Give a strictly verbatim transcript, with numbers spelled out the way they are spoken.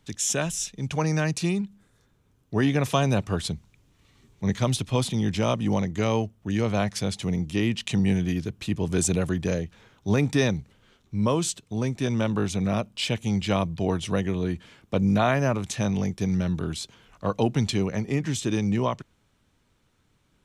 success in twenty nineteen, where are you going to find that person? When it comes to posting your job, you want to go where you have access to an engaged community that people visit every day. LinkedIn. Most LinkedIn members are not checking job boards regularly, but nine out of ten LinkedIn members are open to and interested in new opportunities.